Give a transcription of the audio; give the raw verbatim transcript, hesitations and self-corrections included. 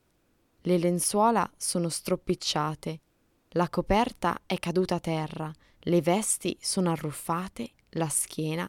Le lenzuola sono stropicciate, la coperta è caduta a terra, le vesti sono arruffate, la schiena